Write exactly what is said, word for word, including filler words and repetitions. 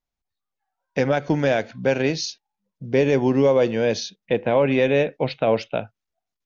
Emakumeak, berriz, bere burua baino ez, eta hori ere ozta-ozta.